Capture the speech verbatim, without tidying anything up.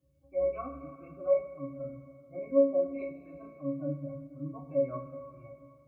Carry out specialised function यानी वो कौन से स्पेशल फंक्शन हैं उनको कैरी आउट करती है।